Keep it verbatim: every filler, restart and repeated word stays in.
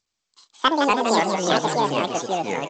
Suddenly,